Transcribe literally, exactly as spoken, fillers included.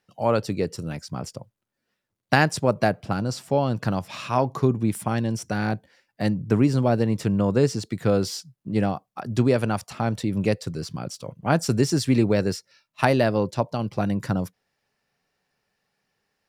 in order to get to the next milestone. That's what that plan is for, and kind of how could we finance that? And the reason why they need to know this is because, you know, do we have enough time to even get to this milestone, right? So this is really where this high-level top-down planning kind of